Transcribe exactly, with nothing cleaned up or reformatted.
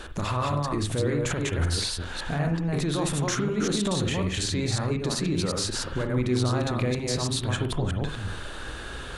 The heart is very treacherous, and it is often truly astonishing to see how it deceives us when we desire to gain some special point.